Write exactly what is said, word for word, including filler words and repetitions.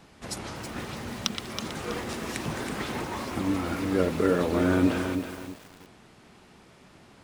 We got a barrel end.